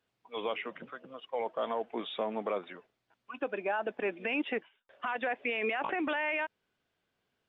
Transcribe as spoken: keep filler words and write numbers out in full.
nos achou que foi que nos colocar na oposição no Brasil. Muito obrigada, presidente. Rádio F M Assembleia.